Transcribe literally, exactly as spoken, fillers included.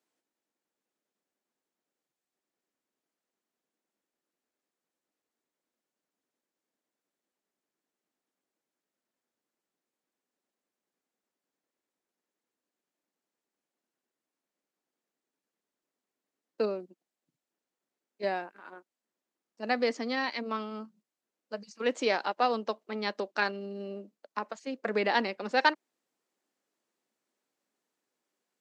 Betul. Ya, heeh. Karena biasanya emang lebih sulit sih ya, apa, untuk menyatukan, apa sih, perbedaan ya, maksudnya kan